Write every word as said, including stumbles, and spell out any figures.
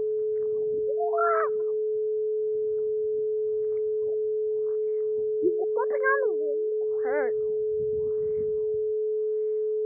He's stepping on me. Hurt.